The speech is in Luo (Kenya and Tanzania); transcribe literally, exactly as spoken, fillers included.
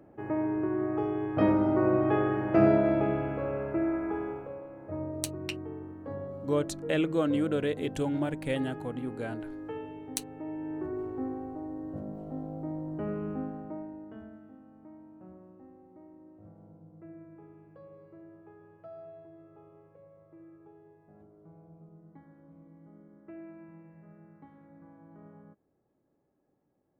Got Elgon yudore e tong' mar Kenya kod Uganda.